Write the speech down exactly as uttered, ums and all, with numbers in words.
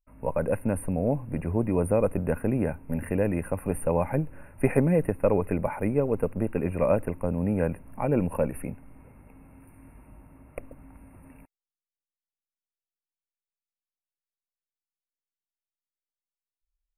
وقد أثنى سموه بجهود وزارة الداخلية من خلال خفر السواحل في حماية الثروة البحرية وتطبيق الإجراءات القانونية على المخالفين.